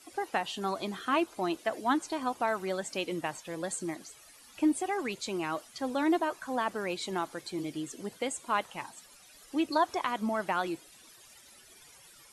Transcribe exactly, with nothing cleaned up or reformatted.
a professional in High Point that wants to help our real estate investor listeners. Consider reaching out to learn about collaboration opportunities with this podcast. We'd love to add more value.